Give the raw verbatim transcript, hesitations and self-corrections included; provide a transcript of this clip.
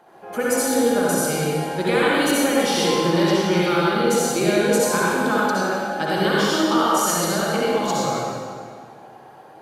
Princeton University began his apprenticeship with the legendary violinist, pianist and conductor at the National Arts Centre in Ottawa.